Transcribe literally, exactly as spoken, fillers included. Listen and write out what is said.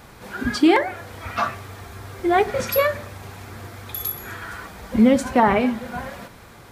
Jim? You like this, Jim? And there's Sky.